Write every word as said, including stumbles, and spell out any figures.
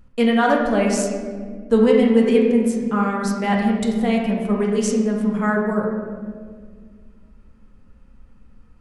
In another place, the women with infants in arms met him to thank him for releasing them from hard work.